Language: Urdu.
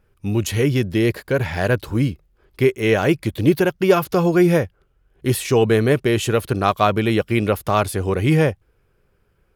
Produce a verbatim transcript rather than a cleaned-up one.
مجھے یہ دیکھ کر حیرت ہوئی کہ اے آئی کتنی ترقی یافتہ ہو گئی ہے۔ اس شعبے میں پیش رفت ناقابل یقین رفتار سے ہو رہی ہے۔